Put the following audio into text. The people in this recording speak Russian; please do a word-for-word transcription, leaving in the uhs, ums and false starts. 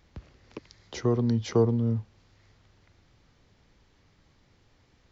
черный черную